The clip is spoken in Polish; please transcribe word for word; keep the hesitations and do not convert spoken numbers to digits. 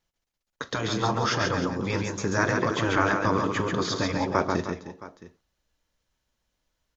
Ktoś znowu szedł, więc Cezary ociężale powrócił do swej łopaty.